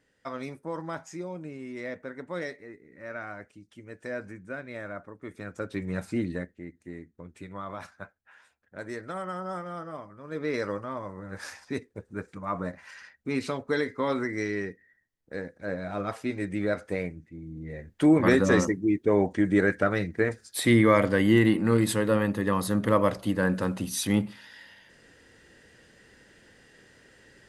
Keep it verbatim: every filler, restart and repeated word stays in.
No, le informazioni, eh, perché poi eh, era chi, chi metteva zizzani era proprio il fidanzato di mia figlia che, che continuava a dire no, no, no, no, no, non è vero, no. Sì, ho detto, vabbè, quindi sono quelle cose che eh, eh, alla fine divertenti. eh. Tu invece hai Guarda, seguito più direttamente? sì, guarda, ieri noi solitamente vediamo sempre la partita in tantissimi.